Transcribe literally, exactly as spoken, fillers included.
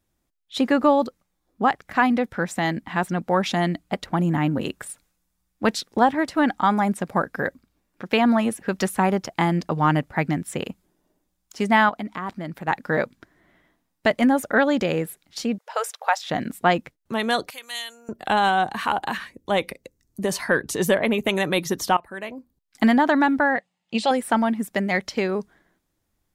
She Googled, what kind of person has an abortion at twenty-nine weeks? Which led her to an online support group for families who have decided to end a wanted pregnancy. She's now an admin for that group. But in those early days, she'd post questions like, my milk came in, uh, how, like, this hurts. Is there anything that makes it stop hurting? And another member, usually someone who's been there too,